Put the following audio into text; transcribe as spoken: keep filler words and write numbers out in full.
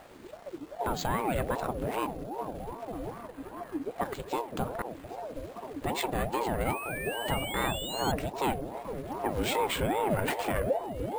Non, ça va, il n'y a pas trop bougé. Ah, critique, donc. Petit bug, désolé. Donc, ah, ah, critique. Vous cherchez, moi je tiens.